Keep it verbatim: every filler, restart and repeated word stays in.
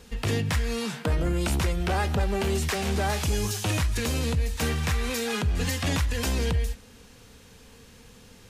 Memories bring back, memories bring back you.